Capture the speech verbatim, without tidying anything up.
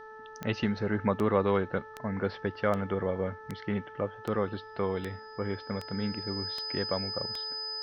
Esimese rühma turvatoolid on ka spetsiaalne turvavöö, mis kinnitab lapse turvalisust tooli, põhjustamata mingisugustki ebamugavust.